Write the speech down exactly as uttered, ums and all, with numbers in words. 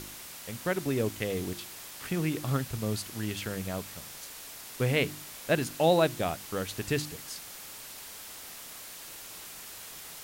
incredibly okay, which really aren't the most reassuring outcomes. But hey, that is all I've got for our statistics.